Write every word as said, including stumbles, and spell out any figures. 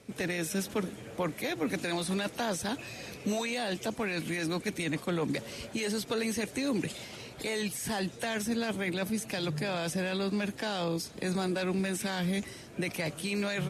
Intereses, ¿por, ¿por qué? Porque tenemos una tasa muy alta por el riesgo que tiene Colombia, y eso es por la incertidumbre. El saltarse la regla fiscal lo que va a hacer a los mercados es mandar un mensaje de que aquí no hay